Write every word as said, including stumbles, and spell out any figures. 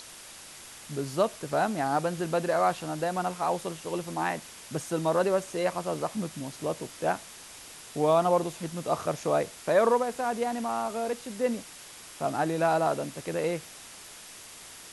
بالظبط فاهم، يعني انا بنزل بدري قوي عشان دايما الحق اوصل الشغل في ميعاد، بس المره دي بس ايه حصل زحمه مواصلات وبتاع، وانا برضو صحيت متاخر شويه، فهي الربع ساعه دي يعني ما غيرتش الدنيا. فقام قال لي لا لا ده انت كده ايه